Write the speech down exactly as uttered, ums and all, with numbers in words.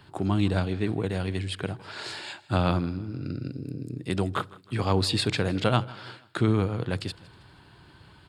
Comment il est arrivé, où elle est arrivée jusque-là. Euh, et donc, il y aura aussi ce challenge-là, que euh, la question...